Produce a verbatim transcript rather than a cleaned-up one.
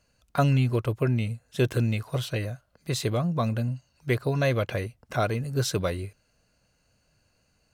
आंनि गथ'फोरनि जोथोननि खरसाया बेसेबां बांदों बेखौ नायबाथाय थारैनो गोसो बायो।